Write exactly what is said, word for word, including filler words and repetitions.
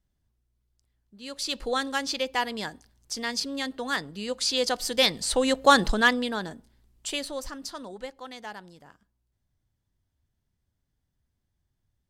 뉴욕시 보안관실에 따르면 지난 십 년 동안 뉴욕시에 접수된 소유권 도난 민원은 최소 삼천오백 건에 달합니다.